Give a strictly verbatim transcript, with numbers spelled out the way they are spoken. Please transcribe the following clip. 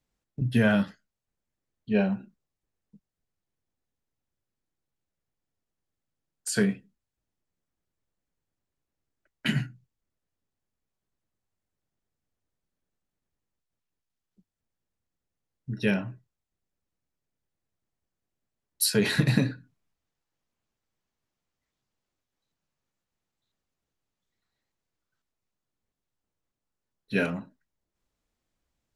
Ya, ya, sí, ya, sí, ya.